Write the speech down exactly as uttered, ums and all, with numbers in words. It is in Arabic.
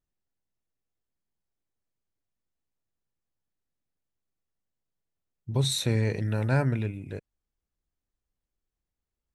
بص، إن نعمل